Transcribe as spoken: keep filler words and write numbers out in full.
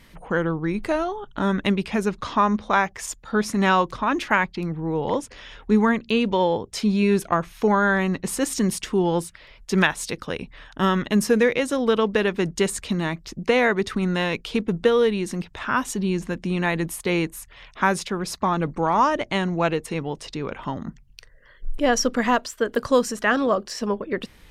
Puerto Rico. Um, and because of complex personnel contracting rules, we weren't able to use our foreign assistance tools domestically. Um, and so there is a little bit of a disconnect there between the capabilities and capacities that the United States has to respond abroad and what it's able to do at home. Yeah, so perhaps the, the closest analog to some of what you're